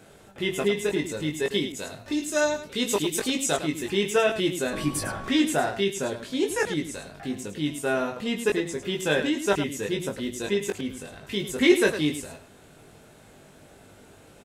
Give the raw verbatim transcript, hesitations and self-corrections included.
Pizza, pizza, pizza, pizza, pizza, pizza, pizza, pizza, pizza, pizza, pizza, pizza, pizza, pizza, pizza, pizza, pizza, pizza, pizza, pizza, pizza, pizza, pizza, pizza, pizza, pizza, pizza, pizza, pizza, pizza, pizza.